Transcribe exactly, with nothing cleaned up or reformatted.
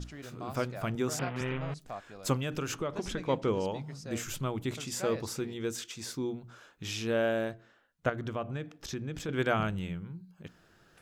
fandil jsem jim. Co mě trošku jako překvapilo, když už jsme u těch čísel, poslední věc k číslům, že tak dva dny, tři dny před vydáním